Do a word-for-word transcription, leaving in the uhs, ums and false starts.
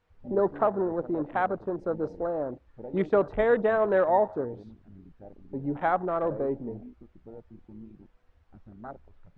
no covenant with the inhabitants of this land. You shall tear down their altars, but you have not obeyed me.